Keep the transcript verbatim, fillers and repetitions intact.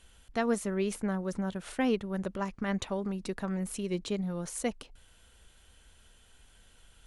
That was the reason I was not afraid when the black man told me to come and see the Jinn who was sick.